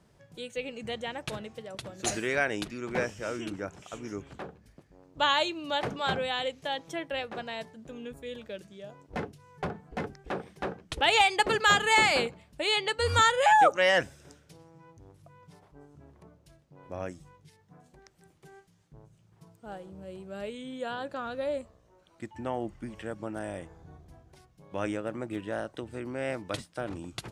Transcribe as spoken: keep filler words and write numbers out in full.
एक सेकंड इधर जाना, कोने पे जाओ, कोने पे। सुधरेगा नहीं तू, रुक जा, अभी रुक जा, अभी रुक। भाई मत मारो यार, इतना अच्छा ट्रैप बनाया तो तुमने फेल कर दिया। भाई एंडबल मार रहे हैं, भाई एंडबल मार रहे हो। चुप रह यार भाई। भाई भाई भाई यार कहाँ गए? कितना ओपी ट्रैप बनाया है भाई, अगर मैं गिर जाया तो फिर मैं बचता नहीं।